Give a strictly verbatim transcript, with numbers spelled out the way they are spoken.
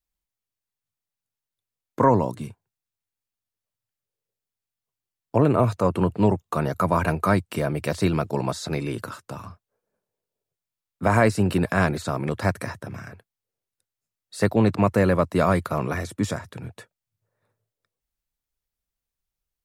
Prologi. Olen ahtautunut nurkkaan ja kavahdan kaikkea, mikä silmäkulmassani liikahtaa. Vähäisinkin ääni saa minut hätkähtämään. Sekunnit matelevat ja aika on lähes pysähtynyt.